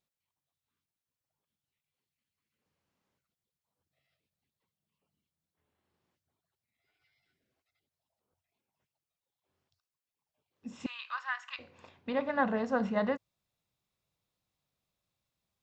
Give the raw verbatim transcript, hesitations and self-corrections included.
Sí, o sea, es que mira que en las redes sociales